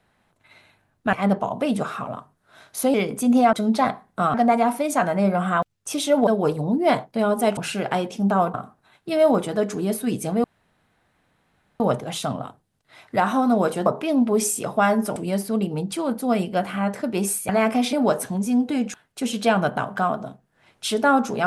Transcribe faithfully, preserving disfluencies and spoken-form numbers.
买爱的宝贝就好了。所以今天要征战啊，跟大家分享的内容哈，其实我我永远都要在主事哎听到啊，因为我觉得主耶稣已经为我得胜了。然后呢，我觉得我并不喜欢走主耶稣里面就做一个他特别喜。大家开始，我曾经对主就是这样的祷告的，直到主要。